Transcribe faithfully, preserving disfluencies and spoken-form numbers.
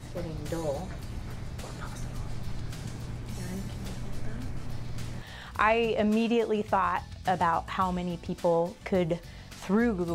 fitting doll. I immediately thought about how many people could, through Google